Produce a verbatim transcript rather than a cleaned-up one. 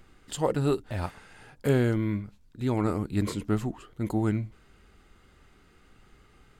tror jeg det hed. Ja. Øhm, lige under Jensens Bøfhus, den gode ende.